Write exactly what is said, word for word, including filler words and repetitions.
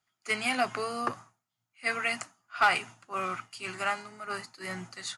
Tenía el apodo "Everett High" porque el gran número de estudiantes